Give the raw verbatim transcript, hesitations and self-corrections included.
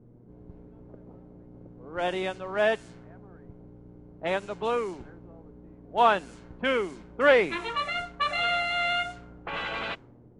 Ready in the red and the blue. One, two, three.